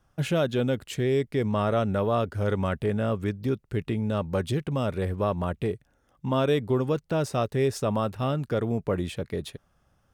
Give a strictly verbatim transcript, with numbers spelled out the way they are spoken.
આશાજનક છે કે મારા નવા ઘર માટેના વિદ્યુત ફિટિંગના બજેટમાં રહેવા માટે મારે ગુણવત્તા સાથે સમાધાન કરવું પડી શકે છે.